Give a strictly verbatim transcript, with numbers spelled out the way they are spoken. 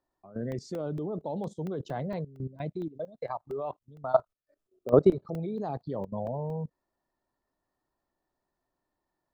Ở ngày xưa đúng là có một số người trái ngành i tê thì vẫn có thể học được, nhưng mà tớ thì không nghĩ là, kiểu, nó